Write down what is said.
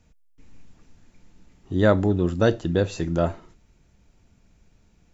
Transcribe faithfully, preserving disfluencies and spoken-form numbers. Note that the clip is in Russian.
я буду ждать тебя всегда